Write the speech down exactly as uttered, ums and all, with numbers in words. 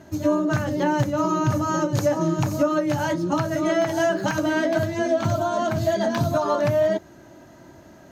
جو محشر يا امام جای اشحال گل خبر